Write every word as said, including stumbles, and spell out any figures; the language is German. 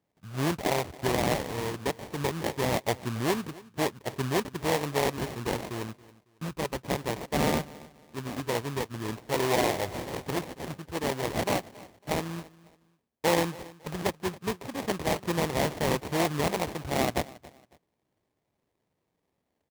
wohnt auch der äh, letzte Mensch, der auf dem Mond, auf dem Mond geboren worden ist und der ist so ein super bekannter Star, irgendwie über hundert Millionen Follower auf Facebook oder whatever. Ähm, und wie gesagt, mit, mit Gruppe von drei Kindern reist er jetzt oben. Wir haben noch so ein paar